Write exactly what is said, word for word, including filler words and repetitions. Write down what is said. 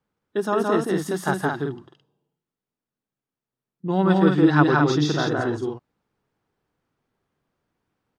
اظهارات اس اس صفحه بود. نهم فوریه هواشش بعد از ظهر.